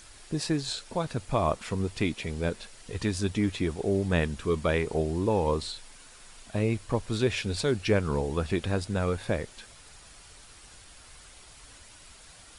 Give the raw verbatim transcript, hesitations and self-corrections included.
This is quite apart from the teaching that it is the duty of all men to obey all laws, a proposition so general that it has no effect.